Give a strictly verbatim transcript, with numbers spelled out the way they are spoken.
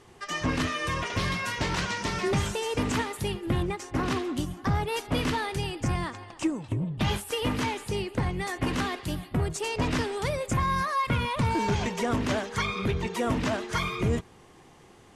मिट जाऊंगा